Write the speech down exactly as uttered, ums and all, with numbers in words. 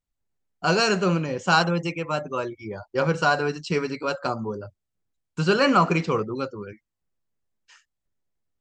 अगर तुमने सात बजे के बाद कॉल किया या फिर सात बजे छह बजे के बाद काम बोला, तो चले नौकरी छोड़ दूंगा तुम्हें।